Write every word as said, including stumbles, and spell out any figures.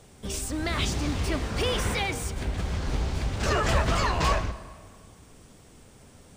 He's smashed into pieces!